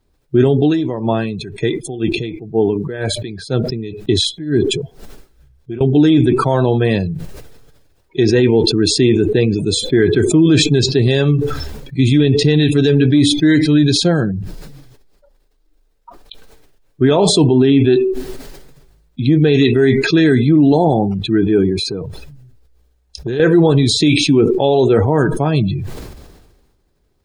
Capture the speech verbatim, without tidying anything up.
We don't believe our minds are fully capable of grasping something that is spiritual. We don't believe the carnal man is able to receive the things of the Spirit. They're foolishness to him because you intended for them to be spiritually discerned. We also believe that you've made it very clear you long to reveal yourself. That everyone who seeks you with all of their heart find you.